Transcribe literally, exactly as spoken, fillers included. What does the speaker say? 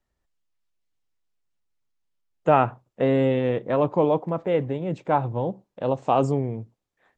Tá. É, ela coloca uma pedrinha de carvão, ela faz um.